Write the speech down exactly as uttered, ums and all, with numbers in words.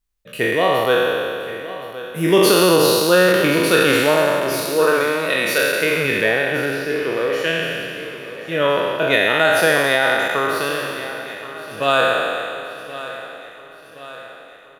K Love, but he looks a little slick. He looks like he's wanting to score, and he's taking advantage of this situation. You know, again, I'm not saying I'm the average person, but